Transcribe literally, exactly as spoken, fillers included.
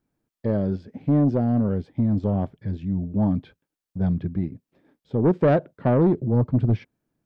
as hands-on or as hands-off as you want them to be. So with that, Carly, welcome to the show.